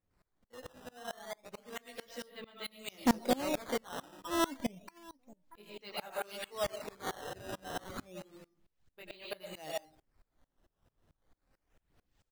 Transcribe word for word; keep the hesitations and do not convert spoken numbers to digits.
planificación de mantenimiento. Okay. Ah, okay. Este, aprovecho un pequeño calendario.